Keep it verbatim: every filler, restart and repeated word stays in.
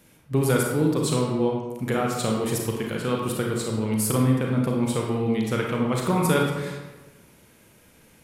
był zespół, to trzeba było grać, trzeba było się spotykać. Ale oprócz tego trzeba było mieć stronę internetową, trzeba było mieć zareklamować koncert.